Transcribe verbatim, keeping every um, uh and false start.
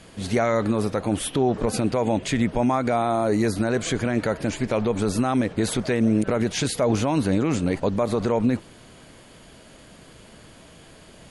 diagnozę taką stuprocentową, czyli pomaga, jest w najlepszych rękach, ten szpital dobrze znamy. Jest tutaj prawie trzysta urządzeń różnych, od bardzo drobnych